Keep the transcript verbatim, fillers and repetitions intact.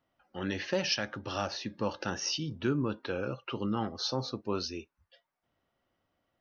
En effet, chaque bras supporte ainsi deux moteurs tournant en sens opposé.